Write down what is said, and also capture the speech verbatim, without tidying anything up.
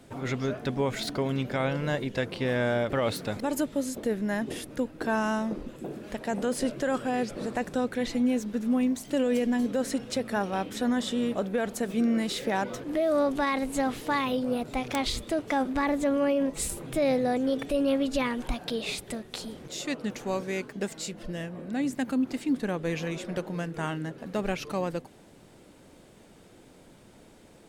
Żeby to było wszystko unikalne i takie proste. Bardzo pozytywne. Sztuka, taka dosyć trochę, że tak to określę, niezbyt w moim stylu, jednak dosyć ciekawa. Przenosi odbiorcę w inny świat. Było bardzo fajnie. Taka sztuka w bardzo moim stylu. Nigdy nie widziałam takiej sztuki. Świetny człowiek, dowcipny. No i znakomity film, który obejrzeliśmy, dokumentalny. Dobra szkoła dokumentalna.